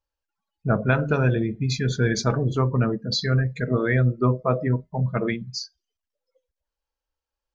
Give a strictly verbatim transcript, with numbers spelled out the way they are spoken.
La planta del edificio se desarrolló con habitaciones que rodean dos patios con jardines.